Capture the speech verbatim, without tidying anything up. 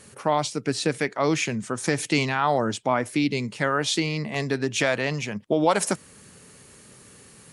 across the Pacific Ocean for fifteen hours by feeding kerosene into the jet engine. Well, what if the